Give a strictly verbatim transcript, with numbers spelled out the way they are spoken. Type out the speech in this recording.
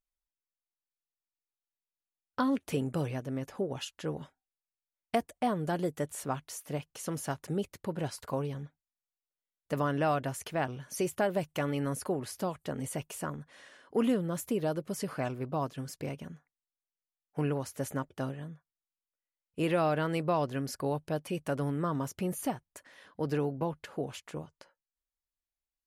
Allting började med ett hårstrå. Ett enda litet svart streck som satt mitt på bröstkorgen. Det var en lördagskväll, sista veckan innan skolstarten i sexan, och Luna stirrade på sig själv i badrumsspegeln. Hon låste snabbt dörren. I röran i badrumsskåpet hittade hon mammas pincett och drog bort hårstrået.